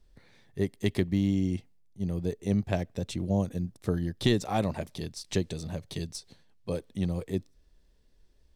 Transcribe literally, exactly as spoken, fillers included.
it it could be, you know, the impact that you want. And for your kids, I don't have kids. Jake doesn't have kids, but you know, it,